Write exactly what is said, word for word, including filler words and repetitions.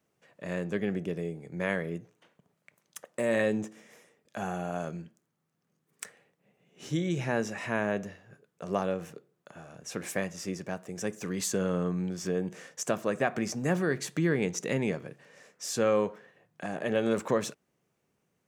and they're going to be getting married. And um, he has had a lot of uh, sort of fantasies about things like threesomes and stuff like that, but he's never experienced any of it. So, uh, and then of course,